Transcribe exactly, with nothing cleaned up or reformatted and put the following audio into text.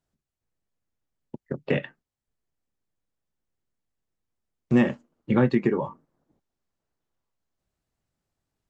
オッケー。ねえ、意外といけるわ。